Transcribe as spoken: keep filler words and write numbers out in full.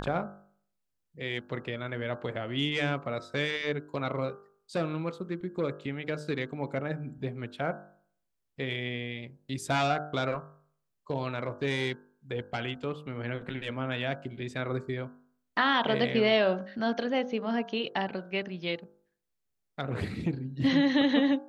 ya, eh, porque en la nevera pues había para hacer con arroz. O sea, un almuerzo típico de aquí en mi casa sería como carne desmechar, eh, guisada, claro, con arroz de, de palitos, me imagino que le llaman allá, aquí le dicen arroz de fideo. Ah, arroz de Eh, fideo. Nosotros le decimos aquí arroz guerrillero. arroz guerrillero.